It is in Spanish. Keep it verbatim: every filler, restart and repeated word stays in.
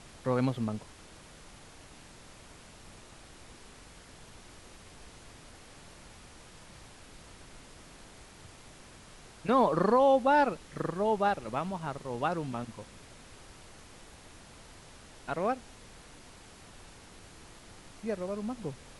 Robemos un banco. No, robar, robar. Vamos a robar un banco. ¿A robar? Sí, a robar un banco.